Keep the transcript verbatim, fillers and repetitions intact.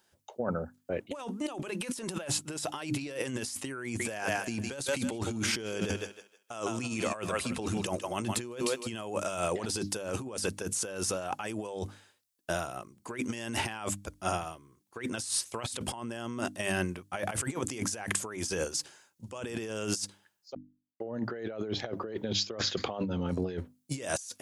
corner. But well, no, but it gets into this this idea and this theory that the best people who should uh, lead are the people who don't want to do it. You know, uh, what is it? Uh, who was it that says, uh, "I will"? Um, great men have um, greatness thrust upon them, and I, I forget what the exact phrase is, but it is. Born great, others have greatness thrust upon them, I believe. Yes,